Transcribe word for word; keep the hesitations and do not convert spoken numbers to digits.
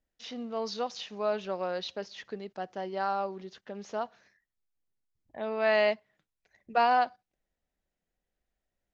Films dans ce genre, tu vois? Genre, heu, je sais pas si tu connais Pattaya ou les trucs comme ça? Ouais, bah